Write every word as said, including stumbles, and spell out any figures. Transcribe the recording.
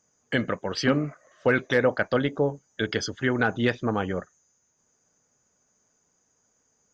En proporción, fue el clero católico el que sufrió una diezma mayor.